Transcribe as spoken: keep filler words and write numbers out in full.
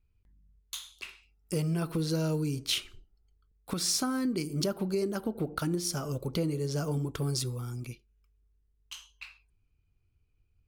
Ennaku za wiiki. Ku Sande nja kugendako ku kkanisa okutendereza omutonzi wange.